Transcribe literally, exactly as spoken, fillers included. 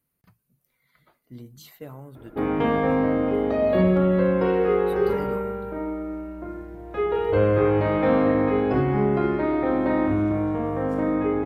Les différences de ton sont très grandes.